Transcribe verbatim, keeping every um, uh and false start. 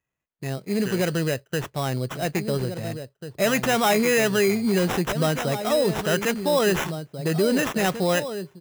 Now, even True. if we got to bring back Chris Pine, which I think those are dead. Every time I hear every, you know, six months, like, oh, Star Trek four is, they're doing this now for it.